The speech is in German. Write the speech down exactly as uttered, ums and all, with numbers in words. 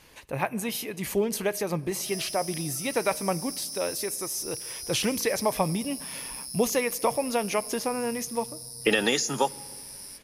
Dann hatten sich die Fohlen zuletzt ja so ein bisschen stabilisiert. Da dachte man, gut, da ist jetzt das, das Schlimmste erstmal vermieden. Muss er jetzt doch um seinen Job zittern in der nächsten Woche? In der nächsten Woche